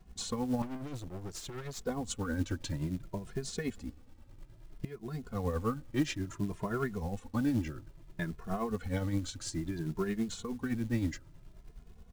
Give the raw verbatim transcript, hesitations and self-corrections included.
so long invisible that serious doubts were entertained of his safety. He at length, however, issued from the fiery gulf uninjured, and proud of having succeeded in braving so great a danger.